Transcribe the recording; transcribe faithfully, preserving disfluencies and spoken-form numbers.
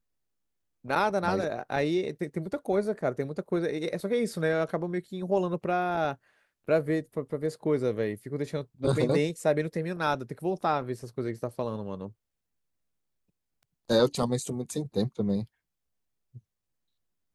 Nada, Mas nada. Aí tem, tem muita coisa, cara. Tem muita coisa. E É só que é isso, né? Eu acabo meio que enrolando pra, pra ver, pra, pra ver as coisas, velho. Fico deixando aham. pendente, sabe? E não termino nada. Tem que voltar a ver essas coisas que você tá falando, mano. É, ultimamente estou muito sem tempo também.